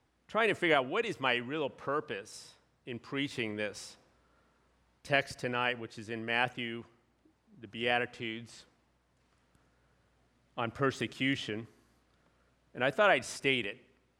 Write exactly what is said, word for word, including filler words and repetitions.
trying to figure out what is my real purpose in preaching this text tonight, which is in Matthew, the Beatitudes, on persecution. And I thought I'd state it.